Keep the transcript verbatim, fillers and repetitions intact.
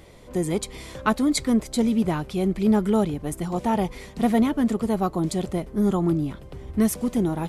șaptezeci, atunci când Celibidache, în plină glorie peste hotare, revenea pentru câteva concerte în România. Născut în orașul